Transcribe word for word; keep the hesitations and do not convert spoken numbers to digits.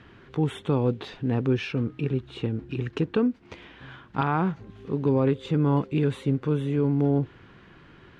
Pustod Nebojšom Ilićem Ilketom, a govorit ćemo i o simpozijumu